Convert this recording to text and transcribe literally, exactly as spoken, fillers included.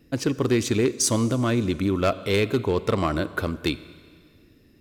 ഹിമാചൽ പ്രദേശിലെ സ്വന്തമായി ലിപിയുള്ള ഏക ഗോത്രമാണ് ഖംതി.